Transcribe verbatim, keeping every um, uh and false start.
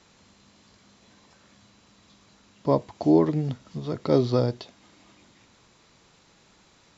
попкорн заказать